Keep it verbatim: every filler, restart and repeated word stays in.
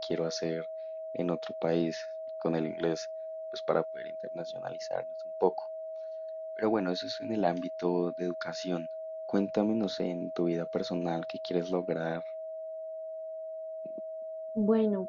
quiero hacer en otro país con el inglés, pues para poder internacionalizarnos un poco. Pero bueno, eso es en el ámbito de educación. Cuéntame, no sé, en tu vida personal, qué quieres lograr. Bueno,